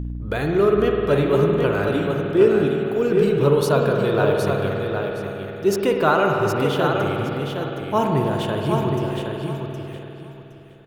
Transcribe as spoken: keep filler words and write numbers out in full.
बैंगलोर में परिवहन प्रणाली बिल्कुल भी भरोसा करने लायक नहीं है, जिसके कारण हमेशा देरी और निराशा ही होती है।